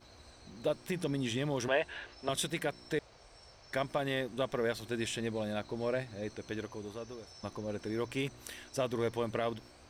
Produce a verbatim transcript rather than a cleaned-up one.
Týmto my nič nemôžeme. No a čo týka tej kampane, za prvé, ja som vtedy ešte nebol ani na komore, hej, to je päť rokov dozadu, na komore tri roky. Za druhé, poviem pravdu,